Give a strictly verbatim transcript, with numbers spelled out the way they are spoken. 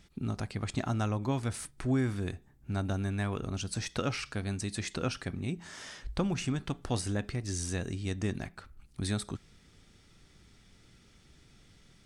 no takie właśnie analogowe wpływy na dany neuron, że coś troszkę więcej, coś troszkę mniej, to musimy to pozlepiać z zer i jedynek. W związku